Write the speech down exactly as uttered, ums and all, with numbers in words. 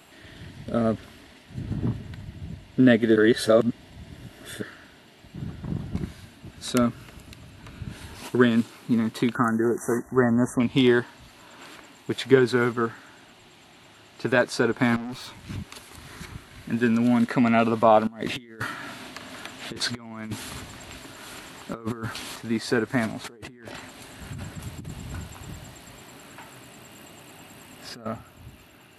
uh, negative resub. So ran, you know, two conduits. So ran this one here, which goes over to that set of panels, and then the one coming out of the bottom right here, it's going over to these set of panels right here. So